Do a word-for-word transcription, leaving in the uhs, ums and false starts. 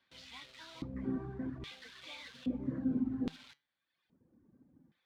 J'attends peut-être